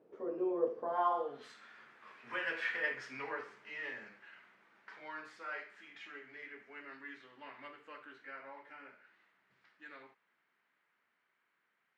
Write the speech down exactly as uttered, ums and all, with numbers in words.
Preneur prowls Winnipeg's North End. Porn site featuring Native women reason alone. Motherfuckers got all kind of, you know,